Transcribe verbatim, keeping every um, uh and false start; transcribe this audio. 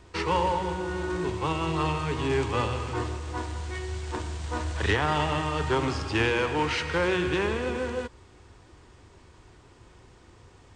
Шоваева рядом с девушкой.